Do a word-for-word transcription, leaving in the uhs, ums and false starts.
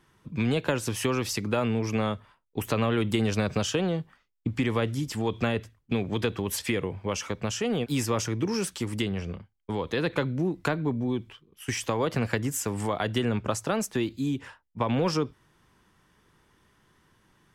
Мне кажется, все же всегда нужно устанавливать денежные отношения и переводить вот на этот, ну, вот эту вот сферу ваших отношений из ваших дружеских в денежную. Вот. Это как бы, как бы будет существовать и находиться в отдельном пространстве и поможет